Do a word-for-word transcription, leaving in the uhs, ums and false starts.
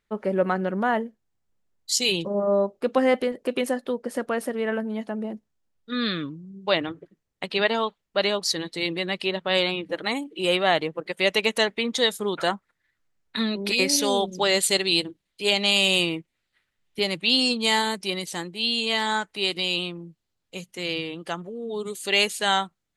o que es lo más normal. Sí. ¿O qué, puede, pi- qué piensas tú que se puede servir a los niños también? Mm, bueno, aquí hay varias, op- varias opciones. Estoy viendo aquí las páginas en internet y hay varios, porque fíjate que está el pincho de fruta, que eso Mm, puede servir. Tiene, tiene piña, tiene sandía, tiene este cambur, fresa.